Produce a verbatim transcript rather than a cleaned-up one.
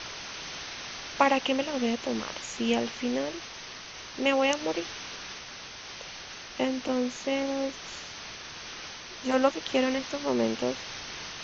¿Para qué me la voy a tomar si al final me voy a morir? Entonces, yo lo que quiero en estos momentos